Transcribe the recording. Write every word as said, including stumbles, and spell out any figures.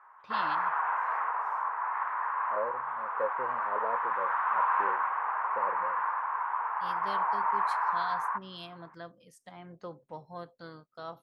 ठीक। और कैसे हैं हालात उधर आपके शहर में? इधर तो कुछ खास नहीं है, मतलब इस टाइम तो बहुत काफी